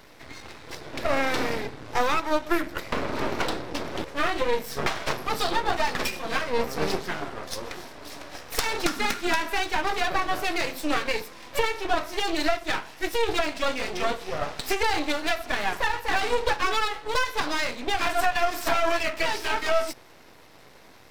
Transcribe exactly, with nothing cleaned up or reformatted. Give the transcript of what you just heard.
àwọn ọmọ bí náà yẹ ètò ó sọ lọ́mọ dá ìtàn náà yẹ ètò thank you thank you and thank you I no dey ever know say me ìtúnú àná ètò thank you but today you left here the thing you enjoy you enjoy today you left here na you go àwọn matter náà yẹ yìí mi àwọn ọmọ